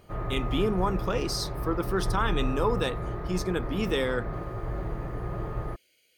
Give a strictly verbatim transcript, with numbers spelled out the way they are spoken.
and be in one place for the first time and know that he's going to be there